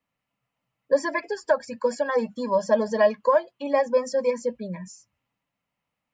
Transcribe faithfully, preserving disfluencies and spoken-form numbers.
Los efectos tóxicos son aditivos a los del alcohol y las benzodiazepinas.